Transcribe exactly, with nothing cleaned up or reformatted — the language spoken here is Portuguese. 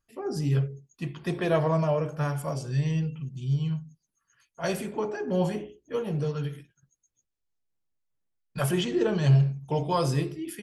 Fazia. Tipo, temperava lá na hora que tava fazendo, tudinho. Aí ficou até bom, viu? Eu lembro da outra vez que- Na frigideira mesmo. Colocou azeite e